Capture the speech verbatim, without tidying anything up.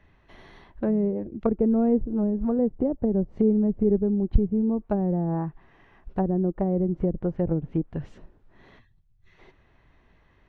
eh, porque no es, no es molestia, pero sí me sirve muchísimo para, para no caer en ciertos errorcitos.